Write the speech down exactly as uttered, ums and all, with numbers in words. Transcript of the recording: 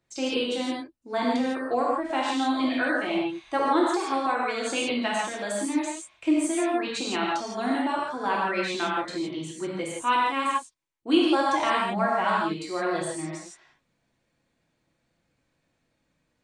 estate agent, lender, or professional in Irving that wants to help our real estate investor listeners, consider reaching out to learn about collaboration opportunities with this podcast. We'd love to add more value to our listeners.